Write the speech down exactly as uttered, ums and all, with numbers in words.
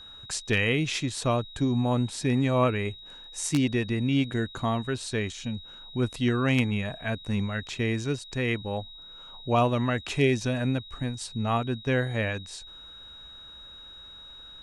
Next day she saw two Monsignori seated in eager conversation with Urania at the Marchesa's table, while the Marchesa and the prince nodded their heads.